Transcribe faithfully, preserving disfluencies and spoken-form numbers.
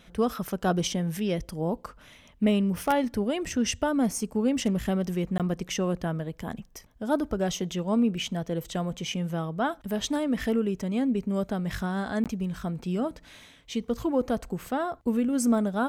פיתוח הפקה בשם ויאט-רוק, מעין מופע אלתורים שהושפע מהסיקורים של מלחמת וייטנאם בתקשורת האמריקנית. רדו פגש את ג'רומי בשנת אלף תשע מאות שישים וארבע, והשניים החלו להתעניין בתנועות המחאה האנטי-מלחמתיות שהתפתחו באותה תקופה, ובילו זמן רב